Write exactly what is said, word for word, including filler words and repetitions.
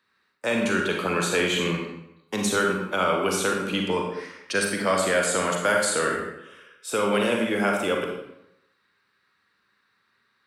entered the conversation in certain uh, with certain people just because he has so much backstory. So whenever you have the opportunity